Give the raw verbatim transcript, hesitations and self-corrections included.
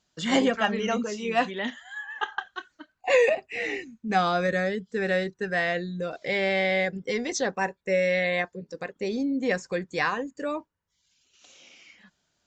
Cioè io proprio cammino così. invincibile. No, veramente, veramente bello. E, e invece a parte, appunto, a parte indie, ascolti altro?